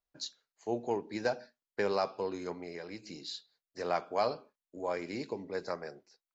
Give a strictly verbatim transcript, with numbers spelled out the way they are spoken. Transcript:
fou colpida per la poliomielitis, de la qual guarí completament.